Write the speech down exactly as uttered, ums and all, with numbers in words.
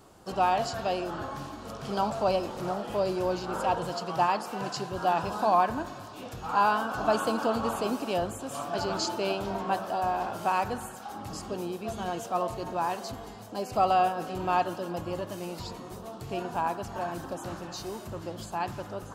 Do Duarte, que, vai, que não, foi, não foi hoje iniciadas as atividades por motivo da reforma, a, vai ser em torno de cem crianças. A gente tem uma, a, vagas disponíveis na Escola Alfredo Duarte, na Escola Guilmar Antônio Madeira também a gente tem vagas para educação infantil, para o berçário, para todos.